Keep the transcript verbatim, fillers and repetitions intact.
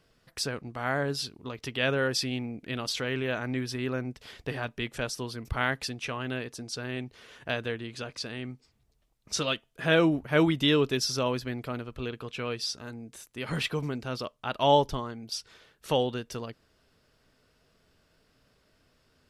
out in bars like together. I've seen in Australia and New Zealand they had big festivals in parks. In China it's insane. Uh, they're the exact same. So like how how we deal with this has always been kind of a political choice, and the Irish government has at all times folded to like